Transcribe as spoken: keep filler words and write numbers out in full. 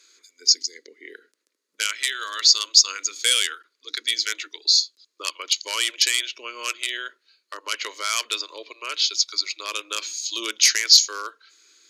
in this example here. Now here are some signs of failure. Look at these ventricles. Not much volume change going on here. Our mitral valve doesn't open much. That's because there's not enough fluid transfer